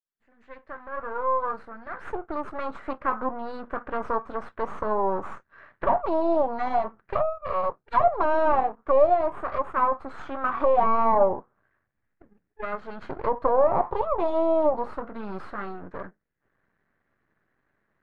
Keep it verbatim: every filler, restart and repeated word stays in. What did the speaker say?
de um jeito amoroso, não simplesmente ficar bonita para as outras pessoas. Para mim, né? Porque é humano ter essa, essa autoestima real. E a gente, eu tô aprendendo sobre isso ainda.